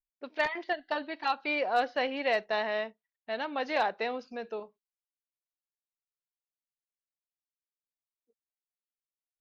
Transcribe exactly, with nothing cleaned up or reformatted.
तो friend circle भी काफी अ, सही रहता है है ना, मजे आते हैं उसमें तो।